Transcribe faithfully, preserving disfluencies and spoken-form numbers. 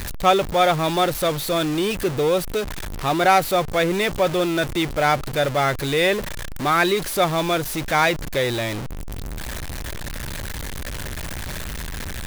स्थल पर हमर सबसँ नीक दोस्त हमरासँ पहिने पदोन्नति प्राप्त करबाक लेल मालिकसँ हमर शिकायत कयलनि।